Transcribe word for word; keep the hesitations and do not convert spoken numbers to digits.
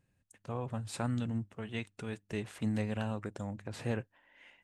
Estaba avanzando en un proyecto este fin de grado que tengo que hacer.